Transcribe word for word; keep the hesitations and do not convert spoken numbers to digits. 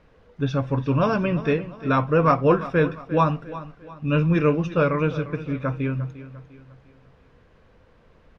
Desafortunadamente, la prueba Goldfeld-Quandt no es muy robusta a errores de especificación.